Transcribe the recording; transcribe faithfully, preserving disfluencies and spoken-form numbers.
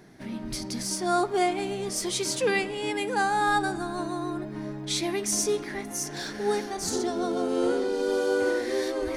Brain to disobey, so she's dreaming all alone, sharing secrets with a stone.